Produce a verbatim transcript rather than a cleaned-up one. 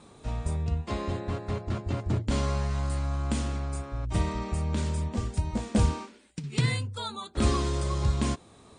Bien como tú.